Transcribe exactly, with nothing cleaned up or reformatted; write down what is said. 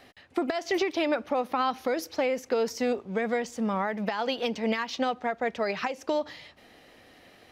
For Best Entertainment Profile, first place goes to River Simard Valley International Preparatory High School.